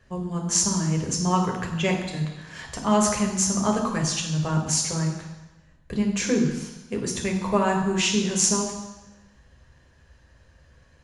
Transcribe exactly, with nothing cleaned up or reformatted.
on one side, as Margaret conjectured, to ask him some other question about the strike, but in truth it was to inquire who she herself